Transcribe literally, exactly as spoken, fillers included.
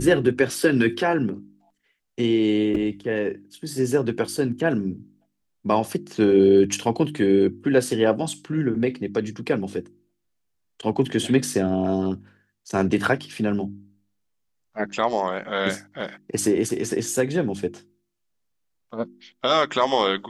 airs de personnes calmes et qui a- tous ces airs de personnes calmes, bah en fait, euh, tu te rends compte que plus la série avance, plus le mec n'est pas du tout calme en fait. Tu te rends compte que ce mec, c'est un, c'est un détraqué finalement. Ah, clairement, ouais, Et ouais, c'est ouais. et c'est- et c'est- et c'est- et c'est ça que j'aime en fait. Ouais. Ah, clairement, euh,